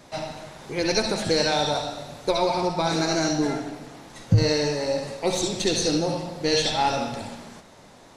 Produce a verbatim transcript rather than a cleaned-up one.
wixii naga tafdheeraada dabcan waxaan u baahnaa inaanu codsi u jeesano beesha caalamka